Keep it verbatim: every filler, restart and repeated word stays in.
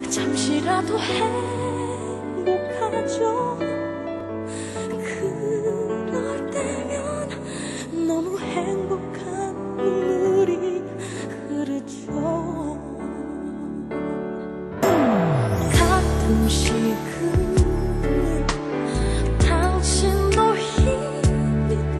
잠시라도 행복하죠. 그럴 때면 너무 행복한 눈물이 흐르죠. 가끔씩은 당신도 힘이